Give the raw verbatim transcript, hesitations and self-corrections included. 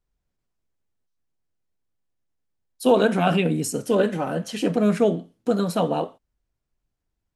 坐轮船很有意思，坐轮船其实也不能说不能算玩，